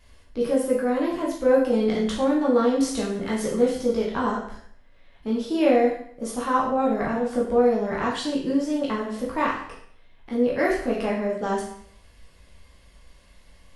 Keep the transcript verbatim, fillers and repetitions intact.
because the granite has broken and torn the limestone as it lifted it up. And here is the hot water out of the boiler actually oozing out of the crack. And the earthquake I heard last